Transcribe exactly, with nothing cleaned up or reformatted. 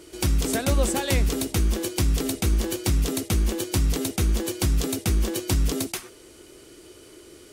Saludos, Ale.